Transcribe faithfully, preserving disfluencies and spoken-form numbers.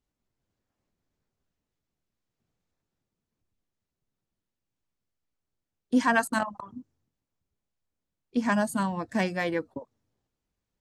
井原さんは、井原さんは海外旅行。